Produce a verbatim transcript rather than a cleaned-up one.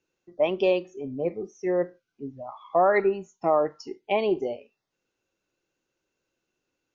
Pancakes in maple syrup is a hearty start to any day.